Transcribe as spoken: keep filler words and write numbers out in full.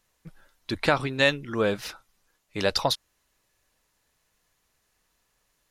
de Karunen Loew et la transmission